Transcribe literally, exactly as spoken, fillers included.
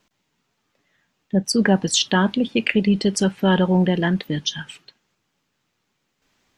Dazu gab es staatliche Kredite zur Förderung der Landwirtschaft.